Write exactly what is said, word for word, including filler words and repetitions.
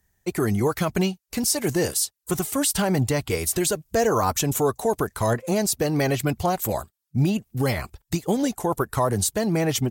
Maker in your company? Consider this. For the first time in decades, there's a better option for a corporate card and spend management platform. Meet Ramp, the only corporate card and spend management